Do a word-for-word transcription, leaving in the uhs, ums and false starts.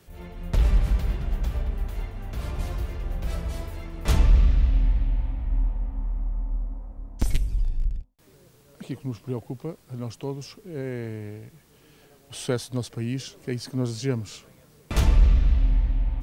Aquilo que nos preocupa, a nós todos, é o sucesso do nosso país, que é isso que nós desejamos.